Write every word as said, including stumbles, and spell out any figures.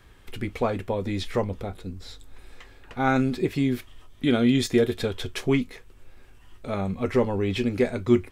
to be played by these drummer patterns. And if you've you know used the editor to tweak um, a drummer region and get a good